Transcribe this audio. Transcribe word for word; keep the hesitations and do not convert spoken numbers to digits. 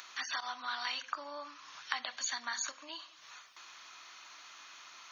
Assalamualaikum, ada pesan masuk nih.